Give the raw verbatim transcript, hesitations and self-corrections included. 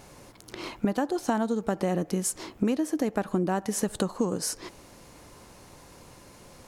Μετά το θάνατο του πατέρα της, μοίρασε τα υπάρχοντά της σε φτωχούς.